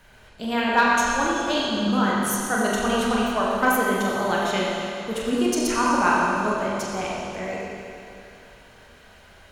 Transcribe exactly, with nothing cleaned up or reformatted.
And about twenty-eight months from the twenty twenty-four presidential election, which we get to talk about a little bit today.